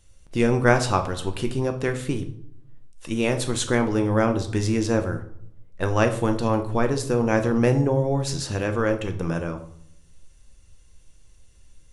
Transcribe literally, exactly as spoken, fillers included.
The young grasshoppers were kicking up their feet. The ants were scrambling around as busy as ever, and life went on quite as though neither men nor horses had ever entered the meadow.